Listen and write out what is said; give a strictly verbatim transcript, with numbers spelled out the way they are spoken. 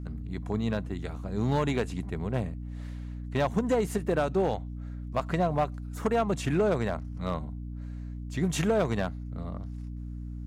이게 본인한테 이게 약간 응어리가 지기 때문에 그냥 혼자 있을 때라도 막 그냥 막 소리 한번 질러요 그냥. 어. 지금 질러요 그냥. 어.